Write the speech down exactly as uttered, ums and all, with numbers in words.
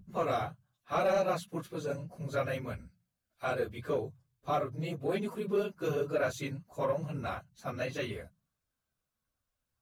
हरा हारा राजपुतफोरजों खुंजानायमोन आरो बिखौ भारतनि बयनिख्रुइबो गोहो गोरासिन खरं होनना साननाय जायो।